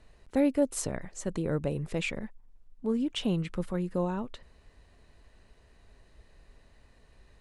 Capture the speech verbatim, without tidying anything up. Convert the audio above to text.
"Very good, sir," said the urbane fisher. "Will you change before you go out?"